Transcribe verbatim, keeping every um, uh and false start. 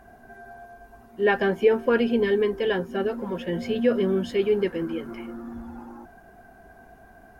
La canción fue originalmente lanzado como sencillo en un sello independiente.